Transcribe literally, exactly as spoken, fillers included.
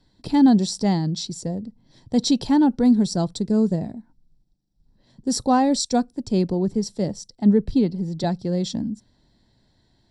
can understand, she said, that she cannot bring herself to go there. The squire struck the table with his fist and repeated his ejaculations.